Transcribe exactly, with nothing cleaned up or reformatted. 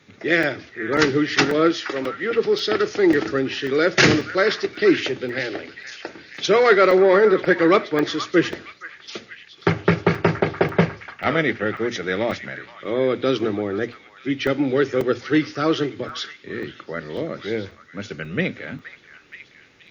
Yeah, we learned who she was from a beautiful set of fingerprints she left on a plastic case she'd been handling. So I got a warrant to pick her up on suspicion. How many fur coats have they lost, Matty? Oh, a dozen or more, Nick. Each of them worth over three thousand bucks. Hey, quite a loss. Yeah. Must have been mink, huh?